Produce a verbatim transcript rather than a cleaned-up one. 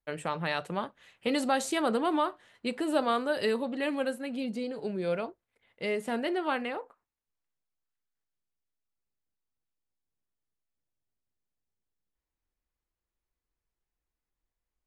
şu an hayatıma. Henüz başlayamadım ama yakın zamanda e, hobilerim arasına gireceğini umuyorum. E, sende ne var ne yok?